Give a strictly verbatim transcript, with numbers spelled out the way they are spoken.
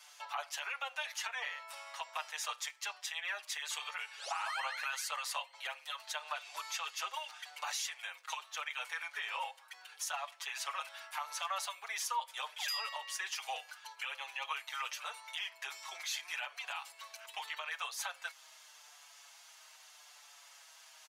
반찬을 만들 차례. 텃밭에서 직접 재배한 채소들을 아무렇게나 썰어서 양념장만 묻혀줘도 맛있는 겉절이가 되는데요. 쌈채소는 항산화 성분이 있어 염증을 없애주고 면역력을 길러주는 일 등 공신이랍니다. 보기만 해도 산뜻